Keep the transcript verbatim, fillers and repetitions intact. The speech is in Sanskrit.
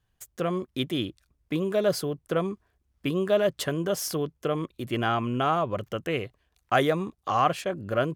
स्त्रम् इति पिङ्गलसूत्रं पिङ्गलछन्दस्सूत्रम् इति नाम्ना वर्तते अयम् आर्षग्रन्थः